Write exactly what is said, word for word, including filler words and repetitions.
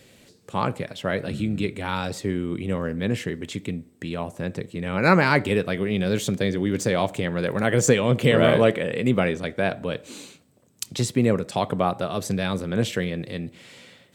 podcast, right? Like you can get guys who, you know, are in ministry, but you can be authentic, you know? And I mean, I get it. Like, you know, there's some things that we would say off camera that we're not going to say on camera, right. Like anybody's like that, but just being able to talk about the ups and downs of ministry and, and